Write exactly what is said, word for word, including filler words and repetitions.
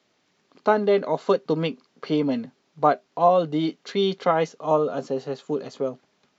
Tan then offered to make payment but all the three tries all unsuccessful as well